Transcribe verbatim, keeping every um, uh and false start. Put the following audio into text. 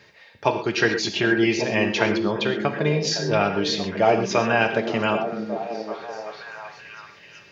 publicly traded securities and Chinese military companies. Uh, there's some new guidance on that that came out